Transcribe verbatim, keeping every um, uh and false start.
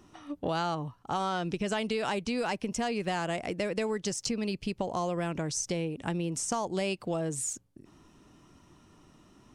Wow. Um, because I do, I do, I can tell you that I, I there, there were just too many people all around our state. I mean, Salt Lake was